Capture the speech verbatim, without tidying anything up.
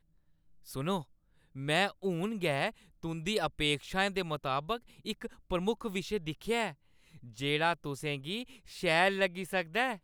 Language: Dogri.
सुनो, में हून गै तुं'दी अपेक्षाएं दे मताबक इक प्रमुख विशे दिक्खेआ ऐ जेह्ड़ा तुसें गी शैल लग्गी सकदा ऐ।